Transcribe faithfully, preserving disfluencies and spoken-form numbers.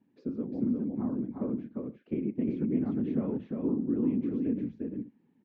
This is a women's empowerment coach. Coach Katie, thanks for being on the show. Show really interested interested in